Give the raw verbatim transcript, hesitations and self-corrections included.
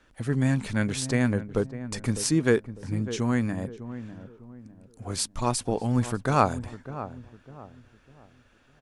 Every man can understand it, but to conceive it and enjoin it was possible only for God.